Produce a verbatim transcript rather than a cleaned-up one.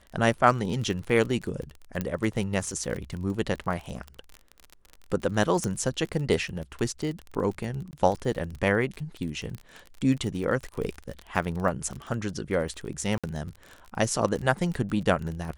and I found the engine fairly good, and everything necessary to move it at my hand. But the metal's in such a condition of twisted, broken, vaulted, and buried confusion due to the earthquake that, having run some hundreds of yards to examine them, I saw that nothing could be done in that